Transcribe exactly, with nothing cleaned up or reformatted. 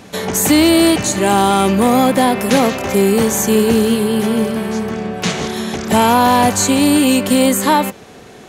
Sıçramadak roktisi Paçi kiz haf